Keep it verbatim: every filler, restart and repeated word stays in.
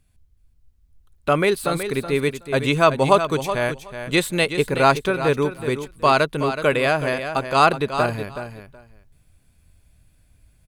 ਤਮਿਲ ਸੰਸਕ੍ਰਿਤੀ ਵਿੱਚ ਅਜਿਹਾ ਬਹੁਤ ਕੁਝ ਹੈ ਜਿਸ ਨੇ ਇੱਕ ਰਾਸ਼ਟਰ ਦੇ ਰੂਪ ਵਿੱਚ ਭਾਰਤ ਨੂੰ ਘੜਿਆ ਹੈ, ਆਕਾਰ ਦਿੱਤਾ ਹੈ।